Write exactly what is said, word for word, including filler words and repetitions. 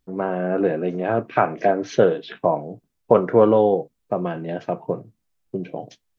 มาหรืออะไรเงี้ยครับผ่านการเสิร์ชของคนทั่วโลกประมาณเนี้ยครับคนคุณชง